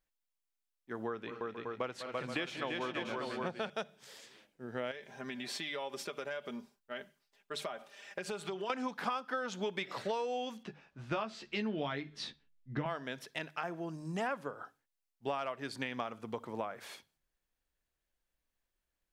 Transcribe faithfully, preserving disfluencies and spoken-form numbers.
You're worthy, worthy, but it's but conditional worthiness. Right? I mean, you see all the stuff that happened, right? Verse five. It says, the one who conquers will be clothed thus in white garments, and I will never blot out his name out of the book of life.